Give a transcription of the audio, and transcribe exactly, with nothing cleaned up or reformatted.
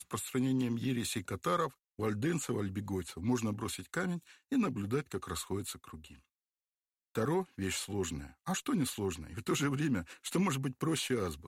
распространением ересей катаров, вальденцев, альбегойцев можно бросить камень и наблюдать, как расходятся круги. Таро — вещь сложная. А что несложное? И в то же время, что может быть проще азбуки?